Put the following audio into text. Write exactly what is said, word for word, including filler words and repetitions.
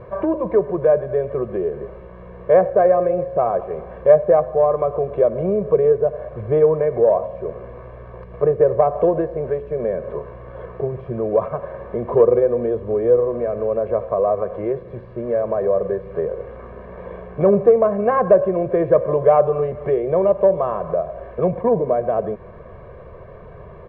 tudo que eu puder de dentro dele. Essa é a mensagem, essa é a forma com que a minha empresa vê o negócio. Preservar todo esse investimento. Continuar em correr no mesmo erro, minha nona já falava que este sim é a maior besteira. Não tem mais nada que não esteja plugado no I P, não na tomada. Eu não plugo mais nada em